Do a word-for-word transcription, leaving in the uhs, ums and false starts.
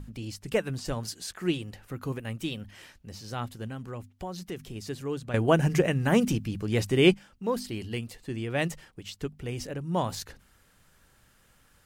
days to get themselves screened for COVID nineteen. This is after the number of positive cases rose by one hundred ninety people yesterday, mostly linked to the event, which took place at a mosque.